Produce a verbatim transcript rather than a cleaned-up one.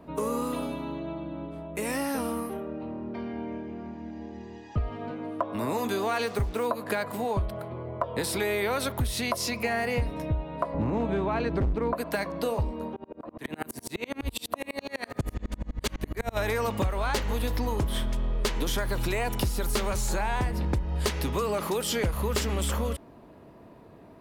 Мы убивали друг друга как водка, если ее закусить сигарет. Мы убивали друг друга так долго, тринадцать зим и четыре лет. Ты говорила, порвать будет лучше, душа как в клетке, сердце в осаде. Ты была худшей, я худшим из худших.